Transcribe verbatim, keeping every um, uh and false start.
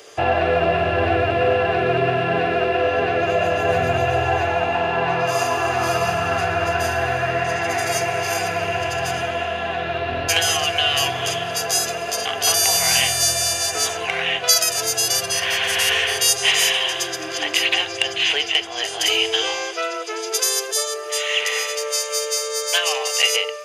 Lately, you know. No, it,